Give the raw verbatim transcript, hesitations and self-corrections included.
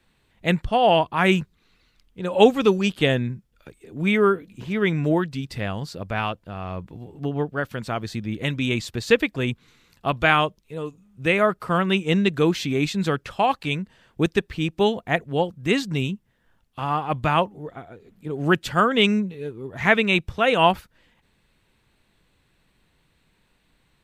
And Paul, I, you know, over the weekend, we were hearing more details about, uh, we'll reference obviously the N B A specifically, about, you know, they are currently in negotiations or talking with the people at Walt Disney uh, about, uh, you know, returning, uh, having a playoff